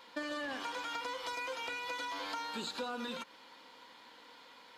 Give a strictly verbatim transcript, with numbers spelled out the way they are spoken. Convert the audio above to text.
Песками